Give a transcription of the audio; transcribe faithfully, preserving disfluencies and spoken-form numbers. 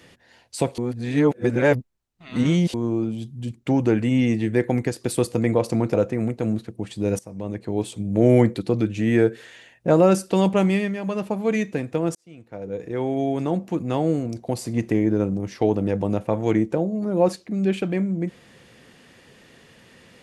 Só que o de eu, né, Hum, e o de tudo ali, de ver como que as pessoas também gostam muito. Ela tem muita música curtida dessa banda que eu ouço muito, todo dia. Ela se tornou pra mim a minha banda favorita. Então, assim, cara, eu não, pu- não consegui ter ido no show da minha banda favorita. É um negócio que me deixa bem, bem